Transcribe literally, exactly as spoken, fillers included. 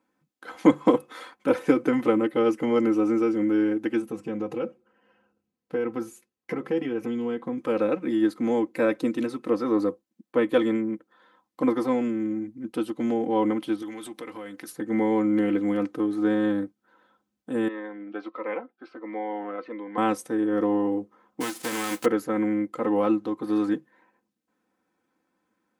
como tarde o temprano acabas como en esa sensación de, de que te estás quedando atrás. Pero pues creo que deriva de eso mismo de comparar y es como cada quien tiene su proceso. O sea, puede que alguien conozcas a un muchacho como, o a una muchacha como súper joven que esté como en niveles muy altos de, em, de su carrera, que esté como haciendo un máster o, o esté en una empresa en un cargo alto, cosas así.